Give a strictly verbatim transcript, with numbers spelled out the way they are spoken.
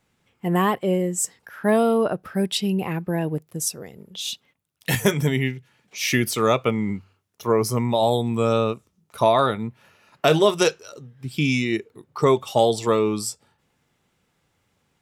And that is Crow approaching Abra with the syringe. And then he shoots her up and throws them all in the car. And I love that he, Crow calls Rose